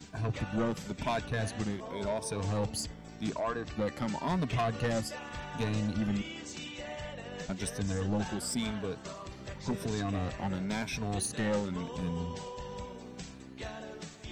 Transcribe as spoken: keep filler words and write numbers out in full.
help the growth of the podcast, but it, it also helps the artists that come on the podcast gain even, not just in their local scene, but hopefully on a on a national scale and, and